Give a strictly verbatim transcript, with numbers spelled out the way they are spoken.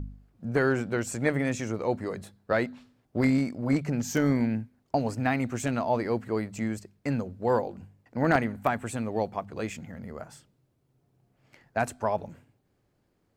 there's there's significant issues with opioids, right? We we consume almost ninety percent of all the opioids used in the world, and we're not even five percent of the world population here in the U S. That's a problem.